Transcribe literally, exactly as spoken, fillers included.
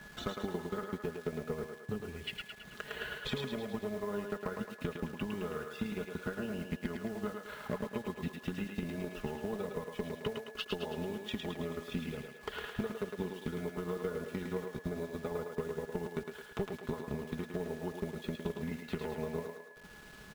Соколов, здравствуйте, Александр Николаевич. Добрый вечер. Сегодня мы будем говорить о политике, о культуре, о России, о сохранении Петербурга, об итогах десятилетий минувшего года, обо всем о том, что волнует сегодня россиян. Нашим слушателям мы предлагаем через двадцать минут задавать свои вопросы по бесплатному телефону восемь восемьсот двести ровно ноль.